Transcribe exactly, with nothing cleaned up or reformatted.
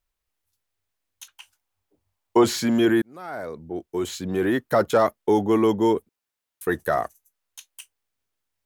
Osimiri Nile bụ osimiri kacha ogologo n'Afrịka.